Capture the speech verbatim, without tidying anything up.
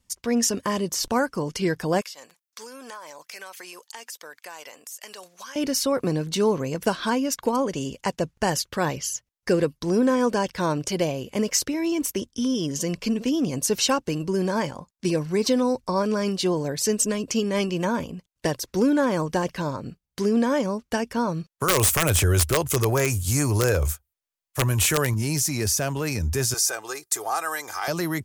bring some added sparkle to your collection. Blue Nile can offer you expert guidance and a wide assortment of jewelry of the highest quality at the best price. Go to Blue Nile dot com today and experience the ease and convenience of shopping Blue Nile, the original online jeweler since nineteen ninety-nine. That's Blue Nile dot com. Blue Nile dot com. Burrow's furniture is built for the way you live. From ensuring easy assembly and disassembly to honoring highly